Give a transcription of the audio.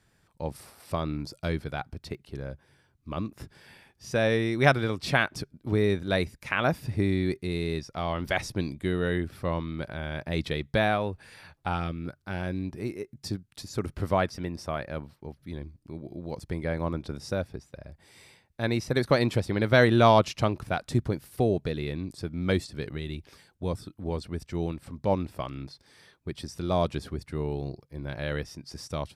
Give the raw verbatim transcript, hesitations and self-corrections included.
of funds over that particular month. So we had a little chat with Laith Califf, who is our investment guru from uh, A J Bell, um, and it, it, to to sort of provide some insight of, of you know w- what's been going on under the surface there. And he said it was quite interesting. I mean, a very large chunk of that, two point four billion, so most of it really was was withdrawn from bond funds, which is the largest withdrawal in that area since the start of